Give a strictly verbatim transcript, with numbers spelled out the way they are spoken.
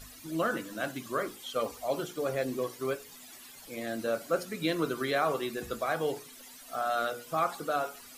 learning, and that'd be great. So I'll just go ahead and go through it. And uh, let's begin with the reality that the Bible uh, talks about